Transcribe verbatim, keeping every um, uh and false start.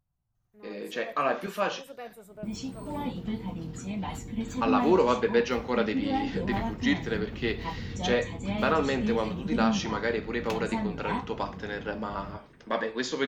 No, Eh, cioè, allora è più facile. cosa penso soprattutto al lavoro? Al lavoro, vabbè, peggio ancora devi, devi fuggirtene perché, cioè, banalmente quando tu ti lasci magari hai pure paura di incontrare il tuo partner, ma vabbè, questo poi